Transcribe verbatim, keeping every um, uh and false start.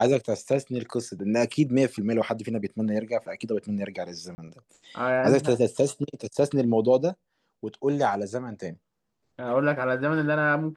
عايزك تستثني القصه دي، ان اكيد مية في المية لو حد فينا بيتمنى يرجع فاكيد هو بيتمنى يرجع للزمن ده. اه يعني عايزك احنا تستثني تستثني الموضوع ده وتقول لي على زمن تاني. اقول لك على الزمن اللي انا ممكن